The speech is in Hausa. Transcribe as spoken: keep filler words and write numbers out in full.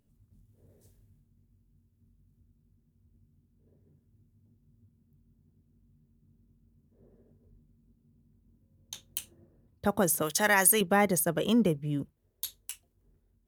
Takwas sau tara zai ba da saba'in da biyu.